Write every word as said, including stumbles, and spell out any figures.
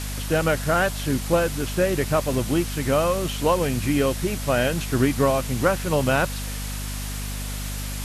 Democrats who fled the state a couple of weeks ago, slowing G O P plans to redraw congressional maps